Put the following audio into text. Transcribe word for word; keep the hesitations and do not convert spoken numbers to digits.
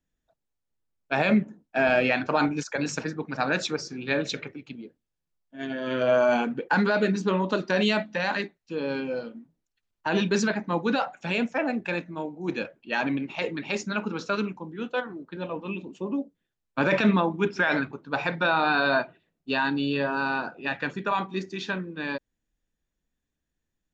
فاهم؟ آه يعني طبعا لسه كان لسه فيسبوك ما اتعملتش، بس اللي هي الشركات الكبيره. آه اما بقى بالنسبه للنقطه الثانيه بتاعت آه هل البذره كانت موجوده، فهي فعلا كانت موجوده، يعني من حي... من حيث ان انا كنت بستخدم الكمبيوتر وكده، لو ده اللي تقصده فده كان موجود فعلا. كنت بحب آه، يعني آه، يعني كان في طبعا بلاي ستيشن